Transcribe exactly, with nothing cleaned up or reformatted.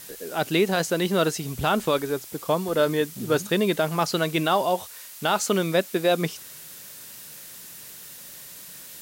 Athlet heißt ja nicht nur, dass ich einen Plan vorgesetzt bekomme oder mir mhm. über das Training Gedanken mache, sondern genau auch nach so einem Wettbewerb mich